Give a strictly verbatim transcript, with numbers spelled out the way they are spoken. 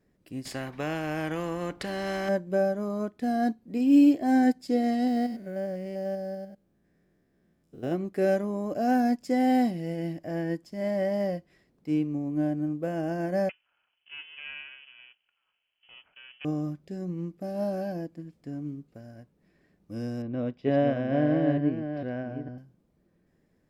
Kisah Barotat, Barotat di Aceh Raya. Lemkeru Aceh, Aceh, Timungan Barat. Oh tempat-tempat menojaritra.